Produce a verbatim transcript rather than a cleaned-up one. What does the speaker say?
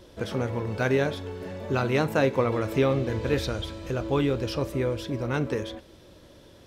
Personas voluntarias, la alianza y colaboración de empresas, el apoyo de socios y donantes.